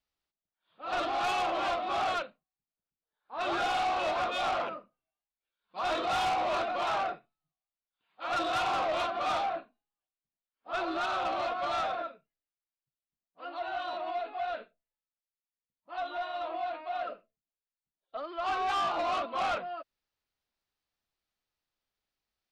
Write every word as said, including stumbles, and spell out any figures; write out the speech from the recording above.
Allahu Akbar! Allahu Akbar! Allahu Akbar! Allahu Akbar! Allahu Akbar! Allahu Akbar! Allahu Akbar! Allahu Akbar!